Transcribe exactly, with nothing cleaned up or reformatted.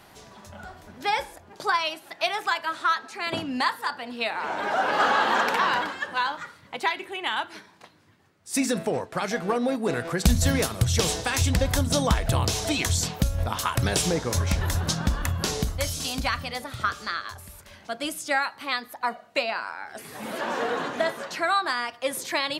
This place, it is like a hot tranny mess up in here. Oh, well, I tried to clean up. Season four, Project Runway winner Kristen Siriano shows fashion victims the light on Fierce, the hot mess makeover show. This jean jacket is a hot mess, but these stirrup pants are fierce. This turtleneck is tranny